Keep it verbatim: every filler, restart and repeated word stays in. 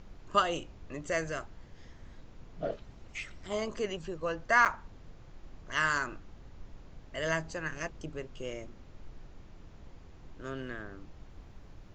Poi, nel senso, hai anche difficoltà a relazionarti perché non